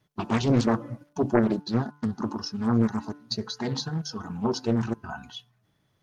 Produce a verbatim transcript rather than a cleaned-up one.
La pàgina es va popularitzar en proporcionar una referència extensa sobre molts temes rellevants.